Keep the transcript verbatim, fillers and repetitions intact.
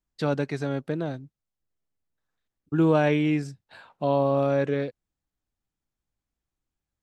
चौदह के समय पे ना, ब्लू आईज और